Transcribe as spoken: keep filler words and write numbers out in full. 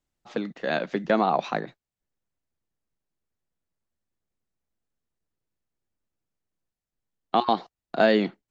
في الج- في الجامعة او حاجة؟ اه. ايوه.